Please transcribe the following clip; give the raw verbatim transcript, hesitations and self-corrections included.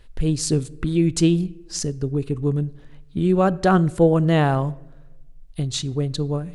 "Piece of beauty," said the wicked woman, "you are done for now," and she went away.